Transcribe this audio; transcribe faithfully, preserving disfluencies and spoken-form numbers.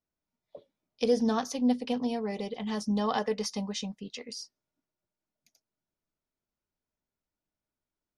It is not significantly eroded and has no other distinguishing features.